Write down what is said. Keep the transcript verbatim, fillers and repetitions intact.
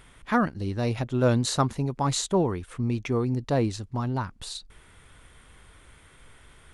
Apparently they had learned something of my story from me during the days of my lapse.